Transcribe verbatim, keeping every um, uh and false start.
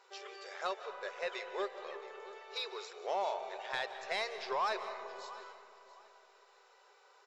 True to help with the heavy workload, he was long and had ten drivers.